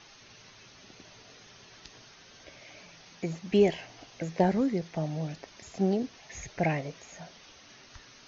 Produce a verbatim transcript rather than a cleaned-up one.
сбер здоровье поможет с ним справиться